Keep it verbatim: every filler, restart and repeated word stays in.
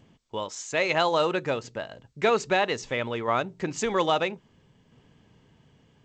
Well, say hello to GhostBed. GhostBed is family-run, consumer-loving,